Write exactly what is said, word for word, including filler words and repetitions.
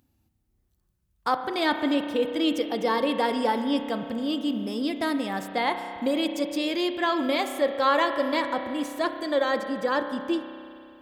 अपने अपने खेतरें च अजारेदारी आह्लियें कंपनियें गी नेईं हटाने आस्तै मेरे चचेरे भ्राऊ ने सरकारा कन्नै अपनी सख्त नराजगी जाह्‌र कीती।